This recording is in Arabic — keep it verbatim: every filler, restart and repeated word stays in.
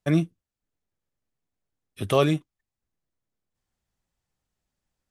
اسباني، ايطالي،